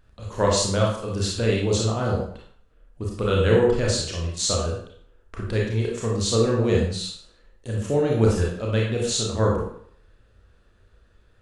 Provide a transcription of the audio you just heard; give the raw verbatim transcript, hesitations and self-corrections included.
Across the mouth of this bay was an island, with but a narrow passage on each side, protecting it from the southern winds, and forming with it a magnificent harbor.